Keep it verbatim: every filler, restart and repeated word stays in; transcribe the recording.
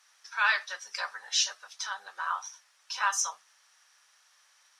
deprived of the governorship of Teignmouth Castle.